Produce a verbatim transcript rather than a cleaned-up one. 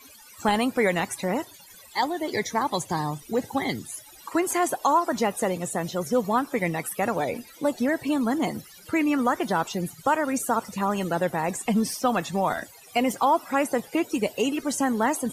Planning for your next trip? Elevate your travel style with Quince. Quince has all the jet-setting essentials you'll want for your next getaway, like European linen, premium luggage options, buttery soft Italian leather bags, and so much more. And is all priced at fifty to eighty percent less than